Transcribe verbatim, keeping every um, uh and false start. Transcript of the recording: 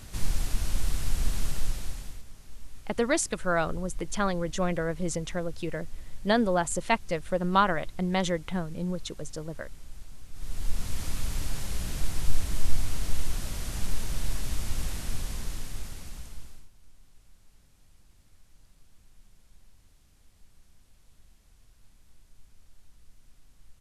At the risk of her own was the telling rejoinder of his interlocutor, nonetheless effective for the moderate and measured tone in which it was delivered.